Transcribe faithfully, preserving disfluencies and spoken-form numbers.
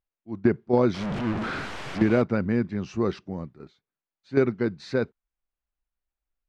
o depósito diretamente em suas contas. Cerca de